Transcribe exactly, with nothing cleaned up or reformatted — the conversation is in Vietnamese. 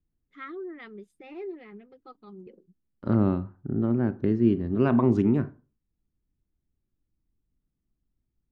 tháo nó ra, mình xé nó ra nó mới có công dụng. Ờ, nó là cái gì này? Nó là băng dính à?